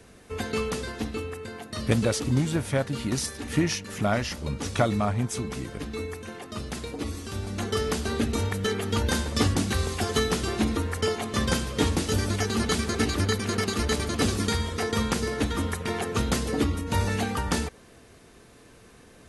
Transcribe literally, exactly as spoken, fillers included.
Wenn das Gemüse fertig ist, Fisch, Fleisch und Kalmar hinzugeben.